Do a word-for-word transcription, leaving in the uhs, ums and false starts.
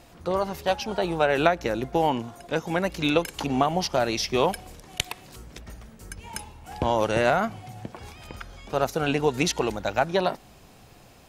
Τώρα θα φτιάξουμε τα γιουβαρελάκια. Λοιπόν, έχουμε ένα κιλό κιμά μοσχαρίσιο. Ωραία. Τώρα αυτό είναι λίγο δύσκολο με τα γάντια, αλλά